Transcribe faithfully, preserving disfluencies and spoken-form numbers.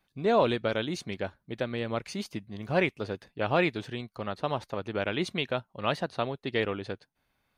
Neoliberalismiga, mida meie marksistid ning haritlased ja haridusringkonnad samastavad liberalismiga, on asjad samuti keerulised.